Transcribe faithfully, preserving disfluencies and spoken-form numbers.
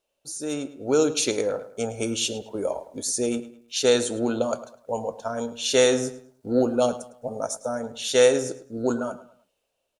say wheelchair in Haitian Creole. You say chaise roulante. One more time. Chaise roulante. One last time. Chaise roulante.